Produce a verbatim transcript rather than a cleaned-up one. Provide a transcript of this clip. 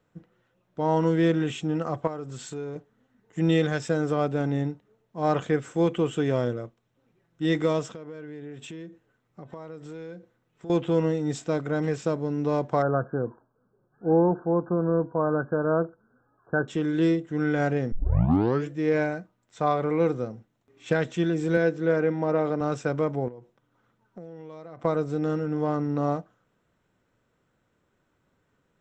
Banu verilişinin aparıcısı Günel Həsənzadənin arxiv fotosu yayılıb. Biqaz xəbər verir ki, aparıcı fotonu Instagram hesabında paylaşıb. O fotonu paylaşarak şəkilli günlərim deyə çağrılırdı. Şəkil izləyicilərin marağına səbəb olub. Onlar aparıcının ünvanına